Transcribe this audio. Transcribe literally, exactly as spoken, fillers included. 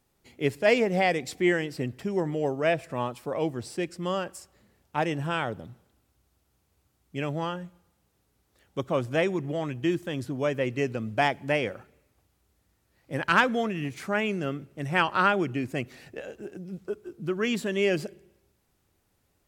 If they had had experience in two or more restaurants for over six months, I didn't hire them. You know why? Because they would want to do things the way they did them back there. And I wanted to train them in how I would do things. The reason is,